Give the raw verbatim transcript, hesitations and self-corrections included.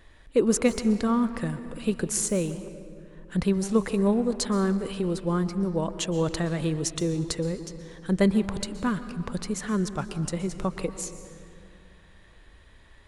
It was getting darker, but he could see, and he was looking all the time that he was winding the watch or whatever he was doing to it, and then he put it back and put his hands back into his pockets.